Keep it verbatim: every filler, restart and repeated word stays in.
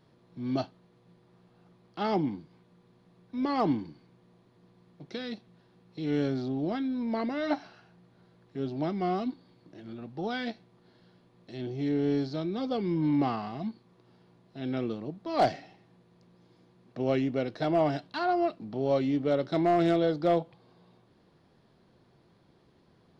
m, am, mum. Okay, here's one mama, here's one mom and a little boy, and here is another mom and a little boy. Boy, you better come on here. I don't want. Boy, you better come on here. Let's go.